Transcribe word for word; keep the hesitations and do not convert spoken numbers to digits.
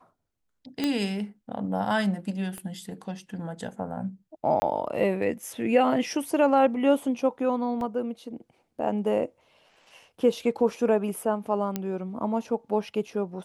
İyi. Vallahi aynı biliyorsun işte koşturmaca falan. Aa, evet. Yani şu sıralar biliyorsun çok yoğun olmadığım için ben de keşke koşturabilsem falan diyorum. Ama çok boş geçiyor bu